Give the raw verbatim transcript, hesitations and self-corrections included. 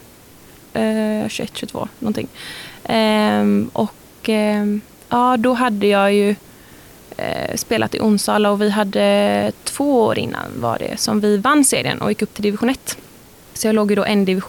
eh, tjugoett tjugotvå någonting. Eh, och eh, ja, då hade jag ju eh, spelat i Onsala och vi hade två år innan var det som vi vann serien och gick upp till division ett. Så jag låg ju då en division